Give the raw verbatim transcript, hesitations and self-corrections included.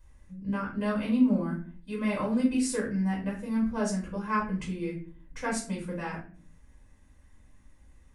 not know any more, you may only be certain that nothing unpleasant will happen to you. Trust me for that."